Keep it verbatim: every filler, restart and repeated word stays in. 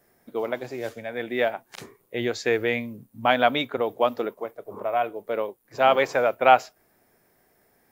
¿verdad que sí? Al final del día ellos se ven más en la micro cuánto les cuesta comprar algo, pero quizás a veces de atrás